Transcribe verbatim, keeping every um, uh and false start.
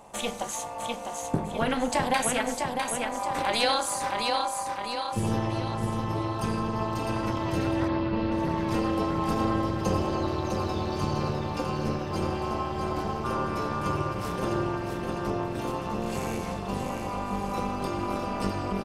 Fiestas, fiestas, fiestas. Bueno, muchas gracias. Bueno, muchas gracias. Bueno, muchas gracias. Adiós, adiós, adiós, adiós.